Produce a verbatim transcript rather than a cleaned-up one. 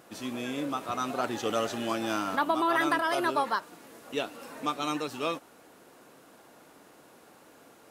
Di sini makanan tradisional semuanya. Napa mau antara lain apa, Pak? Ya, makanan tradisional